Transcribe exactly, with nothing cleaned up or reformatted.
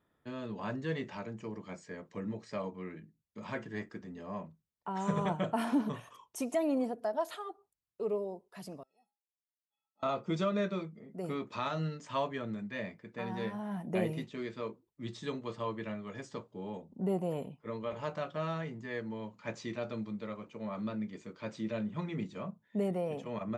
저는 완전히 다른 쪽으로 갔어요. 벌목 사업을 하기로 했거든요. 아, 직장인이셨다가 사업으로 가신 거예요? 아, 그전에도 네. 그 반 사업이었는데, 그때는 이제 아, 아이티 네. 쪽에서 위치 정보 사업이라는 걸 했었고, 네네. 그런 걸 하다가 이제 뭐 같이 일하던 분들하고 조금 안 맞는 게 있어요. 같이 일하는 형님이죠. 네네. 좀 안